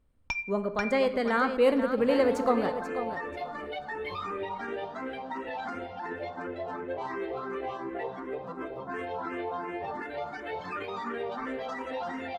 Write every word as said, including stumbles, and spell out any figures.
உங்க பஞ்சாயத்தெல்லாம் பேருந்துக்கு வெளியில வச்சுக்கோங்க.